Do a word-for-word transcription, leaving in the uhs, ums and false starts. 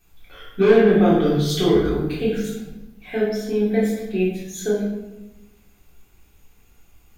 Learning about the historical case helps investigators solve